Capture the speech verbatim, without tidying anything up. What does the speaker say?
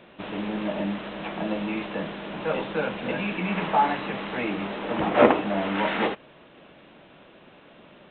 And, and they use them. So, if, if, you, if you could banish a freeze from the dictionary, what would